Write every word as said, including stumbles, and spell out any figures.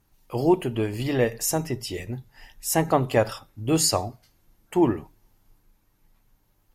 Route de Villers-Saint-Étienne, cinquante-quatre, deux cents Toul